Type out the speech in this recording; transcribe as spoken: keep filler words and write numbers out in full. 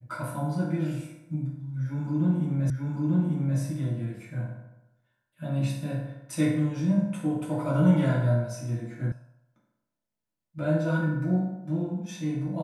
Kafamıza bir yumruğun inmesi, yumruğun inmesi gerekiyor. Yani işte teknolojinin to tokadının gel gelmesi gerekiyor. Bence hani bu bu şey bu